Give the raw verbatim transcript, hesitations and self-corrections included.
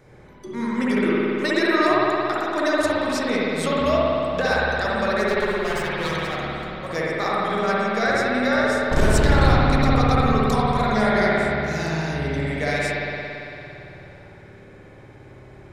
Minggir dulu, minggir dulu. Aku punya sapu di sini. Zoom lo, dah. Kamu balik aja ke rumah saya. Oke, kita ambil lagi guys, ini guys. Dan sekarang kita bakar dulu kopernya guys. Ah, ini nih guys.